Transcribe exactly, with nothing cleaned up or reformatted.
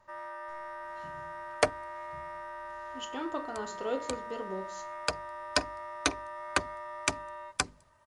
Ждем, пока настроится Sberbox.